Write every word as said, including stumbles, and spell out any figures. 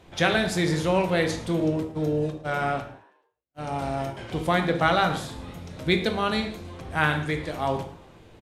challenges is always to to uh, uh, to find the balance with the money and with the output.